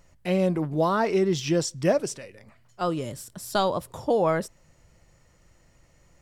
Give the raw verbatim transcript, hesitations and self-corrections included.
and why it is just devastating. Oh, yes. So, of course,